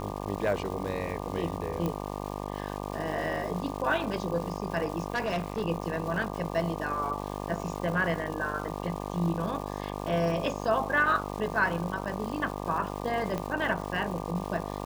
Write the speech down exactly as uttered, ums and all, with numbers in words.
Mi piace come, come Sì, idea. sì. Eh, di qua invece potresti fare gli spaghetti che ti vengono anche belli da, da sistemare nella- nel piattino, eh, e sopra prepari in una padellina a parte del pane raffermo, comunque